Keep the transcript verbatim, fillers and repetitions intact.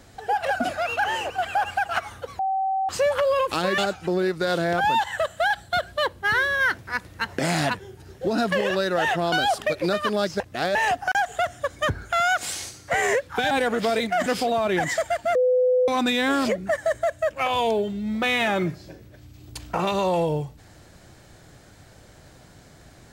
She's a little I can't believe that happened. Bad. We'll have more later, I promise, but nothing like that. I... Bad, everybody. Wonderful audience. On the air. Oh, man. Oh.